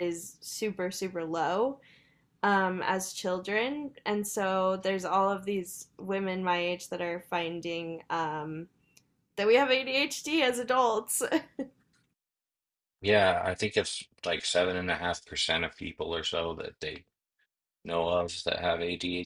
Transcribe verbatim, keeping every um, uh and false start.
is super, super low um, as children. And so there's all of these women my age that are finding um, that we have A D H D as adults. Yeah, I think it's like seven and a half percent of people or so that they know of that have A D